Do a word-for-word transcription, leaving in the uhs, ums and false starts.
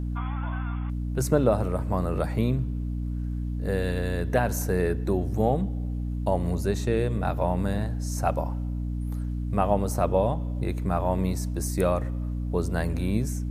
بسم الله الرحمن الرحیم. درس دوم، آموزش مقام صبا. مقام صبا یک مقامی است بسیار حزن‌انگیز